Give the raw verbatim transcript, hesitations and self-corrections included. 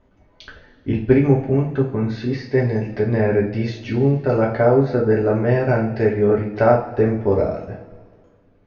Il primo punto consiste nel tenere disgiunta la causa dalla mera anteriorità temporale.